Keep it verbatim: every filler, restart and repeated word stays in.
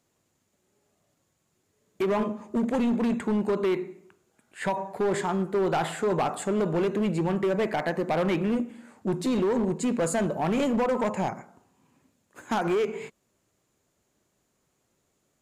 এবং উপরি উপরি ঠুনকোতে সখ্য, শান্ত, দাস্য, বাৎসল্য বলে তুমি জীবনটা এভাবে কাটাতে পারো না। এগুলি উঁচি লোক, উঁচি পছন্দ, অনেক বড় কথা। আগে